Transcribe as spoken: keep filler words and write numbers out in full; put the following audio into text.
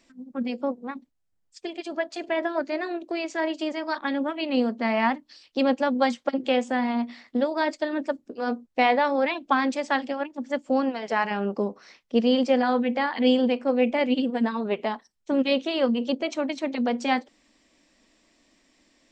तो देखो ना, आजकल के जो बच्चे पैदा होते हैं ना, उनको ये सारी चीज़ों का अनुभव ही नहीं होता है यार, कि मतलब बचपन कैसा है। लोग आजकल मतलब अ, पैदा हो रहे हैं, पाँच छह साल के हो रहे हैं, तब से फ़ोन मिल जा रहा है उनको, कि रील चलाओ बेटा, रील देखो बेटा, रील बनाओ बेटा। तुम देखी ही होगी कितने छोटे-छोटे बच्चे आज